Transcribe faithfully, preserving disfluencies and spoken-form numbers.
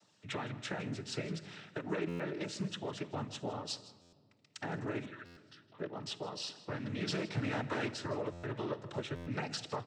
You drive on trains, it seems, that radio isn't what it once was. And radio isn't what it once was. When the music and the ad breaks are all available at the push of the next button.